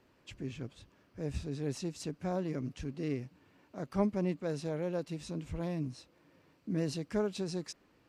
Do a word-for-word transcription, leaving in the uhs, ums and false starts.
Bishops, who have received the pallium today, accompanied by their relatives and friends. May the courageous